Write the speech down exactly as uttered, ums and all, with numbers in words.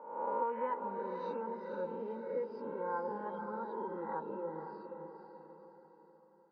Apoya invenciones provenientes de algunas nuevas publicaciones.